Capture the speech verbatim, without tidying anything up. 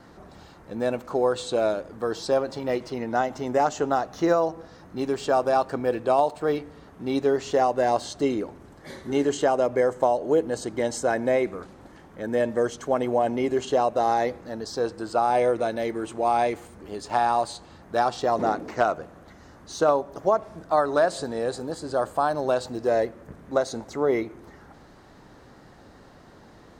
And then, of course, uh, verse seventeen, eighteen, and nineteen, thou shalt not kill, neither shalt thou commit adultery, neither shalt thou steal, neither shalt thou bear false witness against thy neighbor. And then verse twenty-one, neither shalt thy, and it says, desire thy neighbor's wife, his house, thou shalt not covet. So what our lesson is, and this is our final lesson today, lesson three,